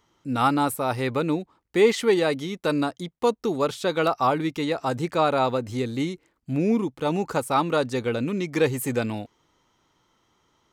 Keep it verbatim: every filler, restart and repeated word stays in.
ನಾನಾಸಾಹೇಬನು ಪೇಶ್ವೆಯಾಗಿ ತನ್ನ ಇಪ್ಪತ್ತು ವರ್ಷಗಳ ಆಳ್ವಿಕೆಯ ಅಧಿಕಾರಾವಧಿಯಲ್ಲಿ ಮೂರು ಪ್ರಮುಖ ಸಾಮ್ರಾಜ್ಯಗಳನ್ನು ನಿಗ್ರಹಿಸಿದನು.